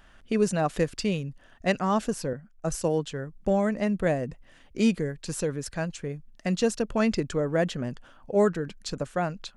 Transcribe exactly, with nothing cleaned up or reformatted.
He was now fifteen, an officer, a soldier, born and bred, eager to serve his country, and just appointed to a regiment ordered to the front.